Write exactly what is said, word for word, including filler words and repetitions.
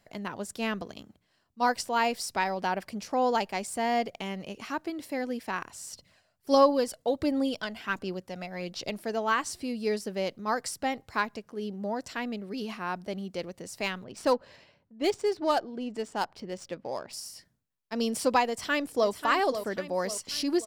and that was gambling. Mark's life spiraled out of control, like I said, and it happened fairly fast. Flo was openly unhappy with the marriage, and for the last few years of it, Mark spent practically more time in rehab than he did with his family. So this is what leads us up to this divorce. I mean, so by the time Flo the time filed Flo, for divorce, Flo, she was